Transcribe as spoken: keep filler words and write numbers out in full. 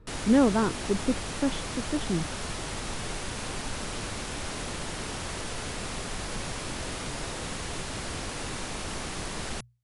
No, that would fix fresh suspicion.